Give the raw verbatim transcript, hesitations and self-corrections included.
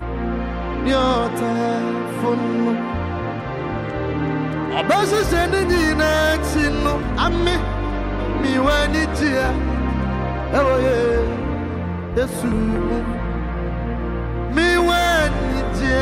Yota Funu Abasa sending in action, Ami, me when it's here. Oh, yeah, the soup. Me when it's here.